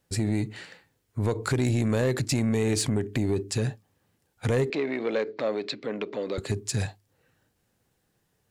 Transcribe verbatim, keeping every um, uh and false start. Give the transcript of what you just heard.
ਸੀ ਵੀ ਵੱਖਰੀ ਹੀ ਮਹਿਕ ਚੀਮੇ ਇਸ ਮਿੱਟੀ ਵਿੱਚ ਹੈ, ਰਹਿ ਕੇ ਵੀ ਵਲੈਤਾਂ ਵਿੱਚ ਪਿੰਡ ਪਾਉਂਦਾ ਖਿੱਚ ਹੈ।